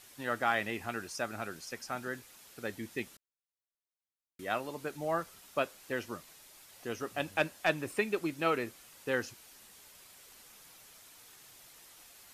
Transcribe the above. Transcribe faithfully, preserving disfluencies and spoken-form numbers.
New York guy in eight hundred to seven hundred to six hundred, because I do think he out a little bit more, but there's room. There's room. And, and, and the thing that we've noted, there's